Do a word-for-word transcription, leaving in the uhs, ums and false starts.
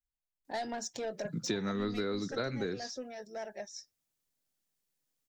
Además, ¿qué otra cosa? Tiene los dedos grandes. Las uñas largas.